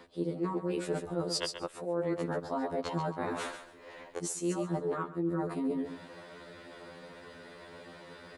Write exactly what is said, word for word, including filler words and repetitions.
He did not wait for the post, but forwarded the reply by telegraph. The seal had not been broken.